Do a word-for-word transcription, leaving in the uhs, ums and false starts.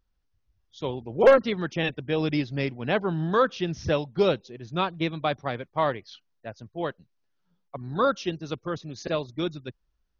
So the warranty of merchantability is made whenever merchants sell goods. It is not given by private parties. That's important. A merchant is a person who sells goods of the